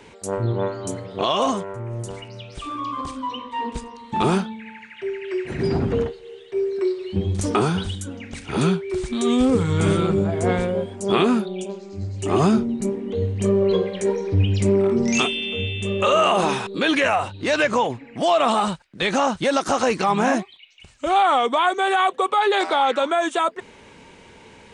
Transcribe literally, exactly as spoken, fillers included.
Aa? Ha? Ha? Ha? Ha? Ha? आ, मिल गया। ये देखो, वो रहा। देखा, ये लक्का का ही काम है। हाँ, भाई मैंने आपको पहले कहा था मैं इसे